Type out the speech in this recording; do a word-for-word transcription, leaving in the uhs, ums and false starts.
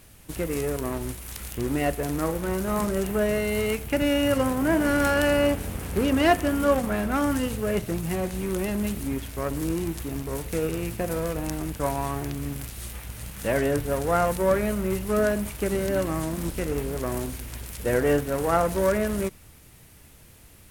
Kitty alone. He met an old man on his way, Kitty alone and I. He met an old man on his way, saying, have you any use for me, Jimbo K, kettle and corn? There is a wild boar in these woods, Kitty alone, Kitty alone. There is a wild boar in these